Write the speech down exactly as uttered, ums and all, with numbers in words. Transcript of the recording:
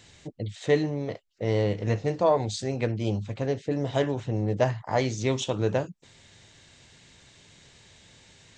الفيلم آه الاتنين طبعا ممثلين جامدين، فكان الفيلم حلو في إن ده عايز يوصل لده.